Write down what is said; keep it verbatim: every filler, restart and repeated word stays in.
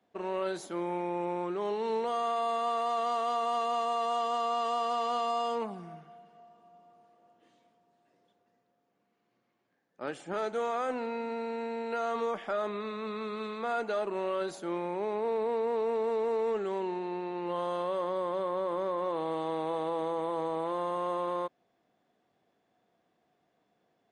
رسول الله أشهد أن محمد رسول الله